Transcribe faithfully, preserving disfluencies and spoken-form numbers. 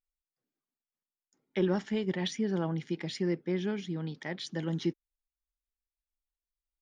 El va fer gràcies a la unificació de pesos i unitats de longitud.